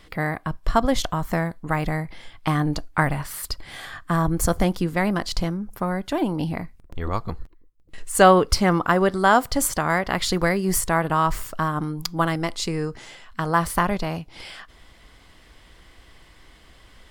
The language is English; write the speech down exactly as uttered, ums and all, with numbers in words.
a published author, writer, and artist. Um, so thank you very much, Tim, for joining me here. You're welcome. So, Tim, I would love to start actually where you started off um, when I met you uh, last Saturday.